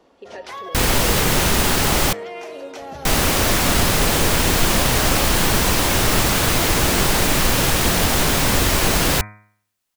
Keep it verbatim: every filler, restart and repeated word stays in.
He touched me.